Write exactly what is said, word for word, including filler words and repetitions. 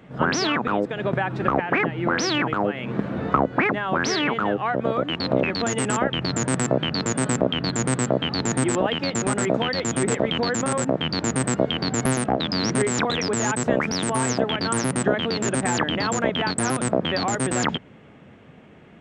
It's going to go back to the pattern that you were originally playing. Now, if you're in art mode, you're playing in art, you will like it, you want to record it, you hit record mode. You record it with accents and slides or whatnot directly into the pattern. Now when I back out, the A R P is actually